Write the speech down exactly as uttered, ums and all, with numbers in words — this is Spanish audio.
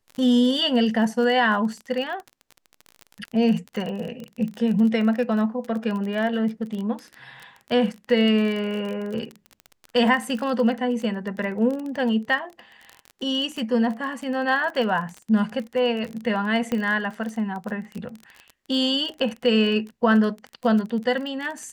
Y en el caso de Austria, este, es que es un tema que conozco porque un día lo discutimos. Este, es así como tú me estás diciendo, te preguntan y tal. Y si tú no estás haciendo nada, te vas. No es que te, te van a decir nada a la fuerza y nada por decirlo. Y este, cuando, cuando tú terminas